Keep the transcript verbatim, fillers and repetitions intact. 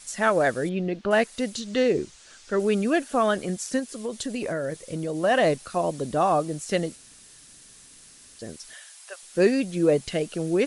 however, you neglected to do, for when you had fallen insensible to the earth, and Yoletta had called the dog and sent it the food you had taken with